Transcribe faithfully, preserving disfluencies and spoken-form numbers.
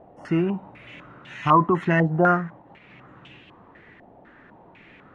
See how to flash the